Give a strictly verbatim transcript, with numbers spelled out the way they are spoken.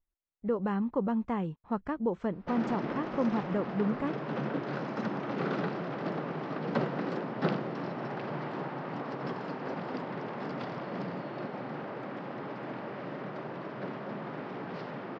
Độ bám của băng tải, hoặc các bộ phận quan trọng khác không hoạt động đúng cách.